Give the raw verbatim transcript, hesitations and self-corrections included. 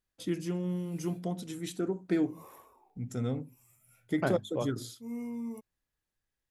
partir de um, de um ponto de vista europeu, entendeu? O que que tu É, acha pode. disso?